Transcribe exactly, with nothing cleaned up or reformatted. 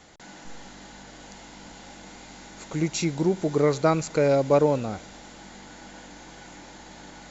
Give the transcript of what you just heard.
включи группу гражданская оборона